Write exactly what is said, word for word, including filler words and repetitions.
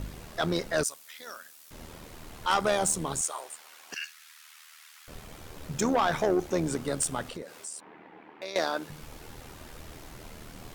I mean, as a parent, I've asked myself, do I hold things against my kids? And